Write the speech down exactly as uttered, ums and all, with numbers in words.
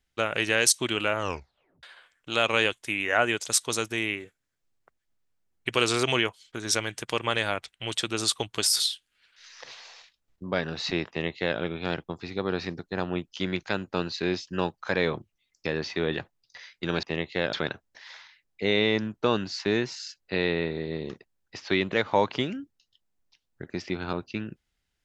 La- ella descubrió la, la radioactividad y otras cosas de... Y por eso se murió, precisamente por manejar muchos de esos compuestos. Bueno, sí, tiene que algo que ver con física, pero siento que era muy química, entonces no creo que haya sido ella. Y no me tiene que suena. Entonces, eh, estoy entre Hawking, creo que Stephen Hawking,